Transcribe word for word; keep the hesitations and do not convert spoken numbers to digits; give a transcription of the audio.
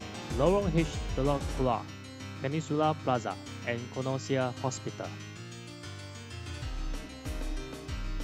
Lorong H Telok Kurau, Peninsula Plaza, and Konosia Hospital.